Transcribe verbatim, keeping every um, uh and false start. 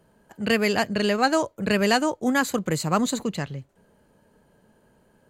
revela, revelado, revelado una sorpresa. Vamos a escucharle.